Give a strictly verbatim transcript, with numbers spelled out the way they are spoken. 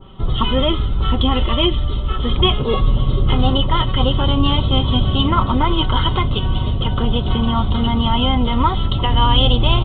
はずです。柿はるかです。そしてアメリカカリフォルニア州出身の同じくはたち、着実に大人に歩んでます北川ゆりです。